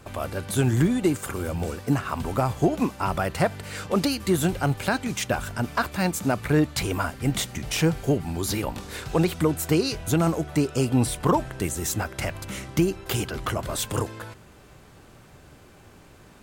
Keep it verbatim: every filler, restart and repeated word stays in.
Aber das sind Lü, die früher mal in Hamburger Hobenarbeit habt. Und die, die sind an Plattdütschdach am achtzehnten April Thema in Dütsche Hobenmuseum. Und nicht bloß die, sondern auch die Egensbruck, die sie snackt habt. Die Ketelkloppersbruck.